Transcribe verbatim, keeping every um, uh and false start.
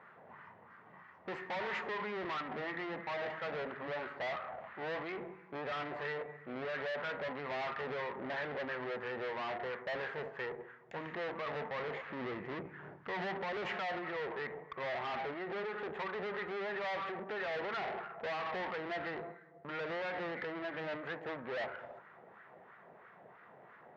इस पॉलिश को भी ये मानते हैं कि ये पॉलिश का जो इन्फ्लुएंस था वो भी ईरान से लिया गया था, क्योंकि वहाँ के जो महल बने हुए थे, जो वहाँ के पैलेसेस थे, उनके ऊपर वो पॉलिश की गई थी। तो वो पॉलिश का भी जो एक हाँ, तो ये जो छोटी छोटी चीजें जो आप चूकते जाओगे ना, तो आपको कहीं ना कहीं लगेगा कि कहीं ना कहीं हमसे चूक गया।